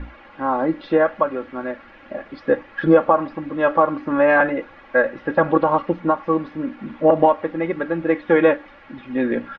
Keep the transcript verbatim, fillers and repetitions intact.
Ha, hiç şey yapma diyorsun hani e, işte şunu yapar mısın bunu yapar mısın veya hani e, işte sen burada haklısın haksız mısın o muhabbetine girmeden direkt söyle düşünce diyor.